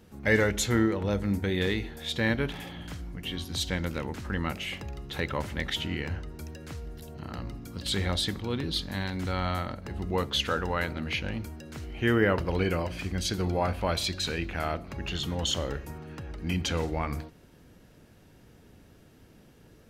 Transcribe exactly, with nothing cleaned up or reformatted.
eight oh two eleven B E standard, which is the standard that will pretty much take off next year. Um, let's see how simple it is and uh, if it works straight away in the machine. Here we are with the lid off. You can see the Wi-Fi six E card, which is also an Intel one.